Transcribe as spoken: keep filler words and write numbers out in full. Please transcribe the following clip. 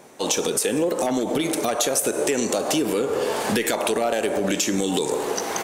al cetățenilor, am oprit această tentativă de capturare a Republicii Moldova.